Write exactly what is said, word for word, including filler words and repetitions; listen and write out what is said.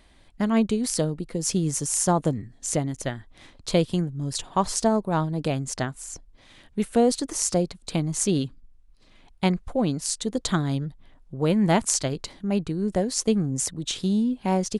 And I do so because he is a Southern senator, taking the most hostile ground against us, refers to the state of Tennessee, and points to the time when that state may do those things which he has declared